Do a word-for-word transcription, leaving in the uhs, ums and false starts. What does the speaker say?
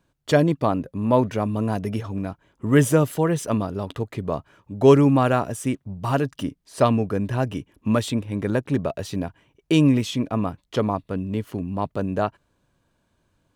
ꯆꯅꯤꯄꯥꯟ ꯃꯧꯗ꯭ꯔꯥ ꯃꯉꯥꯗꯒꯤ ꯍꯧꯅ ꯔꯤꯖꯔꯚ ꯐꯣꯔꯦꯁꯠ ꯑꯃ ꯂꯥꯎꯊꯣꯛꯈꯤꯕ ꯒꯣꯔꯨꯃꯥꯔꯥ ꯑꯁꯤ ꯚꯥꯔꯠꯀꯤ ꯁꯥꯃꯨꯒꯟꯙꯥꯒꯤ ꯃꯁꯤꯡ ꯍꯦꯟꯒꯠꯂꯛꯂꯤꯕ ꯑꯁꯤꯅ ꯏꯪ ꯂꯤꯁꯤꯡ ꯑꯃ ꯆꯃꯥꯄꯟ ꯅꯤꯐꯨ ꯃꯥꯄꯟꯗ